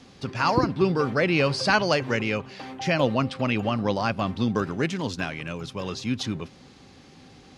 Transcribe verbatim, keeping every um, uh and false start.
To Power on Bloomberg Radio, satellite radio, channel one twenty-one. We're live on Bloomberg Originals now, you know, as well as YouTube.